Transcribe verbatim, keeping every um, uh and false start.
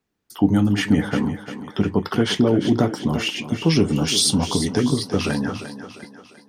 stłumionym śmiechem, który podkreślał udatność i pożywność smakowitego zdarzenia.